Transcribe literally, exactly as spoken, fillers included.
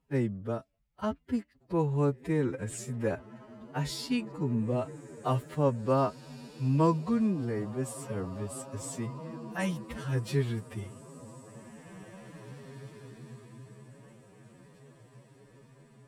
ꯂꯩꯕ ꯑꯄꯤꯛꯄ ꯍꯣꯇꯦꯜ ꯑꯁꯤꯗ ꯑꯁꯤꯒꯨꯝꯕ ꯑꯐꯕ ꯃꯒꯨꯟ ꯂꯩꯕ ꯁꯔꯚꯤꯁ ꯑꯁꯤ ꯑꯩ ꯊꯥꯖꯔꯨꯗꯦ!